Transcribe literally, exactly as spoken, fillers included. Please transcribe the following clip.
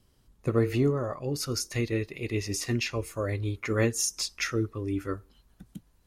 The reviewer also stated it is essential for any Drizzt true believer.